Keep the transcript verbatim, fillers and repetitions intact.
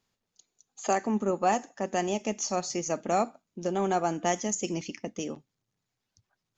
S'ha comprovat que tenir aquests socis a prop dóna un avantatge significatiu.